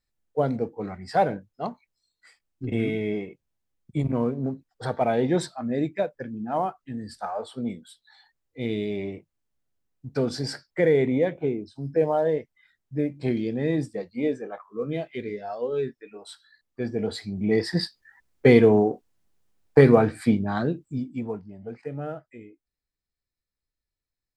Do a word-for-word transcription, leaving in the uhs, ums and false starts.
cuando colonizaron, ¿no? Uh-huh. eh, y no, no, o sea, para ellos América terminaba en Estados Unidos. Eh, entonces creería que es un tema de, de, que viene desde allí, desde la colonia, heredado desde los, desde los ingleses, pero, pero al final, y, y volviendo al tema, eh,